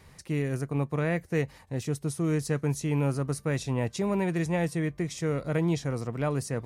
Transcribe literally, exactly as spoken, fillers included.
законопроекти, що стосуються пенсійного забезпечення. Чим вони відрізняються від тих, що раніше розроблялися?